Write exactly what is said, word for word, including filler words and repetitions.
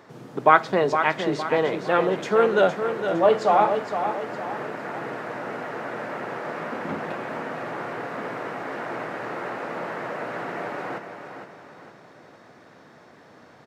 The box fan is actually spinning. Now I'm going to turn the, the lights off.